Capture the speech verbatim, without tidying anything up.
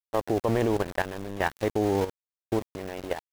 ก็กูก็ไม่รู้เหมือนกันนะมึงอยากให้กูพูดยังไงดีอ่ะ